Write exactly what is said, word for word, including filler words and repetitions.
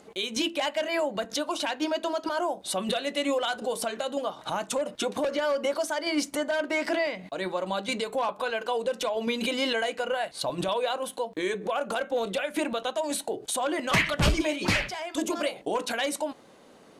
ए जी क्या कर रहे हो? बच्चे को शादी में तो मत मारो, समझा ले तेरी औलाद को, सल्टा दूंगा। हाँ छोड़, चुप हो जाओ, देखो सारे रिश्तेदार देख रहे हैं। अरे वर्मा जी देखो आपका लड़का उधर चाउमीन के लिए लड़ाई कर रहा है, समझाओ यार उसको। एक बार घर पहुंच जाए फिर बताता हूँ इसको। साले नाक कटा दी मेरी, तू चुप रहे और छड़ा इसको।